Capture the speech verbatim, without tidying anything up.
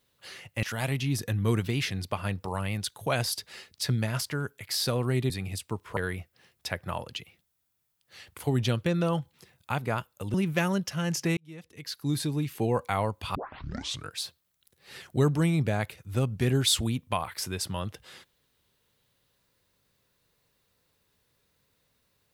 and strategies and motivations behind Brian's quest to master accelerated using his proprietary technology. Before we jump in though, I've got a little Valentine's Day gift exclusively for our podcast listeners. We're bringing back the Bittersweet Box this month.